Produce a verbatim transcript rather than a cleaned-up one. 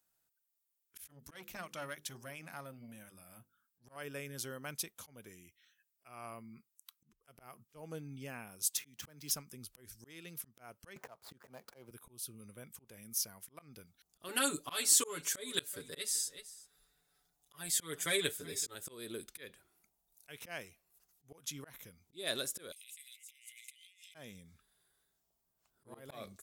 From breakout director Rain Alan Miller, Rye Lane is a romantic comedy um, about Dom and Yaz, two twenty-somethings both reeling from bad breakups who connect over the course of an eventful day in South London. Oh no, I saw a trailer for this. I saw a trailer for this and I thought it looked good. Okay, what do you reckon? Yeah, let's do it. Lane. Rye Lane.